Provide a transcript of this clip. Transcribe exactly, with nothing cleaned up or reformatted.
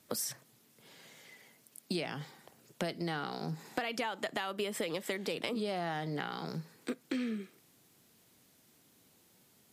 Yeah, but no. But I doubt that that would be a thing if they're dating. Yeah, no.